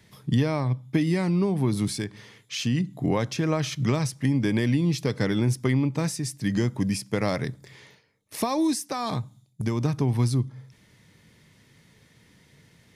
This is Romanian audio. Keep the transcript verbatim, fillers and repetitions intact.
Ea, pe ea nu o văzuse și, cu același glas plin de neliniștea care îl înspăimântase, strigă cu disperare: Fausta! Deodată o văzu.